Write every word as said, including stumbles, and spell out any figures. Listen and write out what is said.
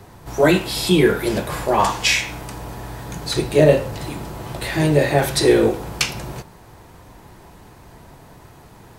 right here in the crotch. So to get it, you kind of have to